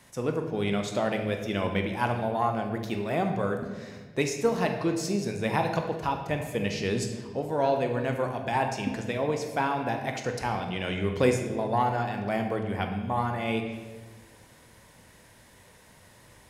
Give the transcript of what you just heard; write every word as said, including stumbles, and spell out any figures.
to Liverpool, you know, starting with, you know, maybe Adam Lallana and Ricky Lambert, they still had good seasons. They had a couple top ten finishes. Overall, they were never a bad team because they always found that extra talent. You know, you replace Lallana and Lambert, you have Mane.